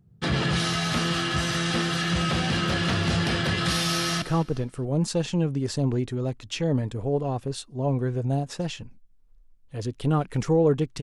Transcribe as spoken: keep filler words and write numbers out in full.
Competent for one session of the Assembly to elect a chairman to hold office longer than that session, as it cannot control or dictate